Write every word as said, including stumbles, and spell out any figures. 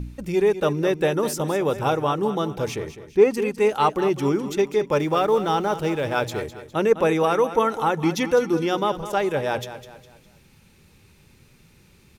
ધીરે તમને તેનો સમય વધારવાનું મન થશે. તે જ રીતે આપણે જોયું છે કે પરિવારો નાના થઈ રહ્યા છે અને પરિવારો પણ આ ડિજિટલ દુનિયામાં ફસાઈ રહ્યા છે.